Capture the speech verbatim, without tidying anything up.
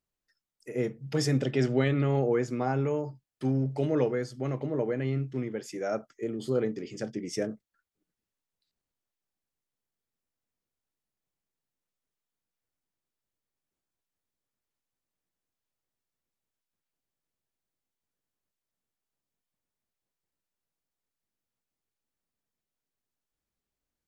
Eh, pues entre que es bueno o es malo, ¿tú cómo lo ves? Bueno, ¿cómo lo ven ahí en tu universidad el uso de la inteligencia artificial?